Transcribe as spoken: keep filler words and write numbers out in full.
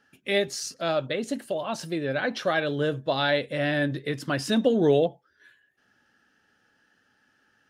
It's a basic philosophy that I try to live by, and it's my simple rule.